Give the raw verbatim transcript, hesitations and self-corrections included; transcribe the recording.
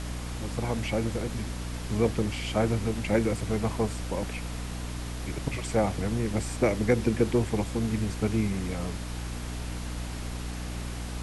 بصراحة مش عايز اتقدم. بالظبط، مش عايز مش عايز اسافر ده خالص بقطر اتناشر ساعة، فاهمني؟ بس لا، بجد بجد أقصر وأسوان دي بالنسبة لي